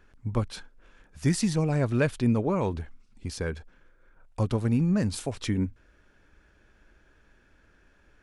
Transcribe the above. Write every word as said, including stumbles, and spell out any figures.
"But this is all I have left in the world," he said, "out of an immense fortune."